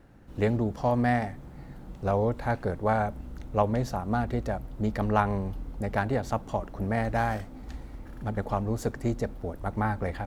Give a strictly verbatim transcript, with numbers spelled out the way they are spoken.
เลี้ยงดูพ่อแม่แล้วถ้าเกิดว่าเราไม่สามารถที่จะมีกำลังในการที่จะซัพพอร์ตคุณแม่ได้มันเป็นความรู้สึกที่เจ็บปวดมากๆเลยครับ